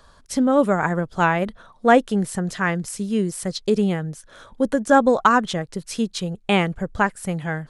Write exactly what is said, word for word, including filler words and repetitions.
To mover, I replied, liking sometimes to use such idioms, with the double object of teaching and perplexing her.